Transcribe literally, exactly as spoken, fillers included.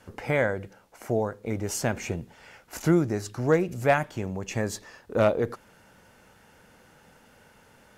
prepared for a deception through this great vacuum which has uh,